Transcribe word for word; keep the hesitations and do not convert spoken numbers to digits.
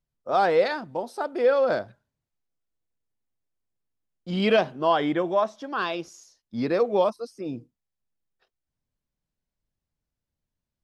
Ah, é? Bom saber, ué. Ira. Não, Ira eu gosto demais. Ira eu gosto, assim.